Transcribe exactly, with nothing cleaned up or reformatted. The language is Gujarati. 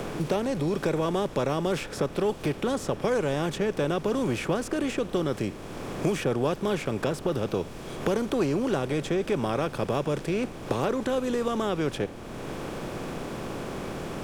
ચિંતાને દૂર કરવામાં પરામર્શ સત્રો કેટલા સફળ રહ્યા છે તેના પર હું વિશ્વાસ કરી શકતો નથી. હું શરૂઆતમાં શંકાસ્પદ હતો, પરંતુ એવું લાગે છે કે મારા ખભા પરથી ભાર ઉઠાવી લેવામાં આવ્યો છે.